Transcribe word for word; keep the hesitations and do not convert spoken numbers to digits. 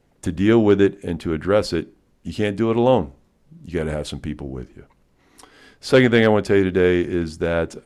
to deal with it and to address it, you can't do it alone. You got to have some people with you. Second thing I want to tell you today is that